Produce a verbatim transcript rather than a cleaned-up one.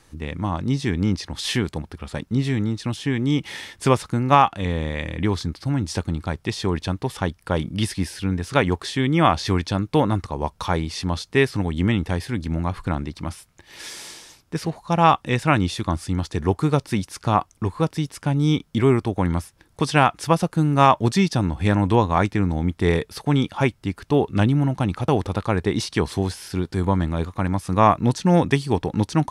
で、まあ、にじゅうににちの週と思ってください。にじゅうににちの週に翼くんが、えー、両親と共に自宅に帰ってしおりちゃんと再会、ギスギスするんですが、翌週にはしおりちゃんとなんとか和解しまして、その後夢に対する疑問が膨らんでいきます。で、そこから、えー、さらにいっしゅうかん進みまして、ろくがついつか、ろくがついつかにいろいろと起こります。こちら、翼くんがおじいちゃんの部屋のドアが開いているのを見て、そこに入っていくと何者かに肩を叩かれて意識を喪失するという場面が描かれますが、後の出来事、後の